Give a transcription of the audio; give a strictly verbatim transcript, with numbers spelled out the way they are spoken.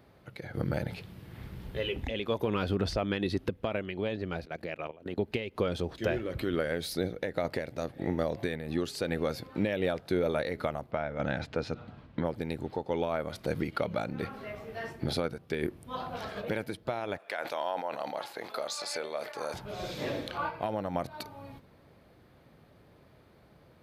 Oikein hyvä meininki. Eli, eli kokonaisuudessaan meni sitten paremmin kuin ensimmäisellä kerralla, niin kuin keikkojen suhteen? Kyllä, kyllä. Ja just eka kerta, kun me oltiin, niin just se niin kuin neljällä työllä ekana päivänä, ja sitten se, me oltiin niin kuin koko laivasta vikabändi. Me soitettiin periaatteessa päällekkäin tuon Amon Amarthin kanssa sillä, että Amon Amart